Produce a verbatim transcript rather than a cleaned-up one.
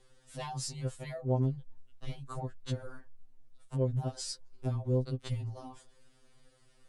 Fallacy of fair woman, pay court to her, for thus thou wilt obtain love.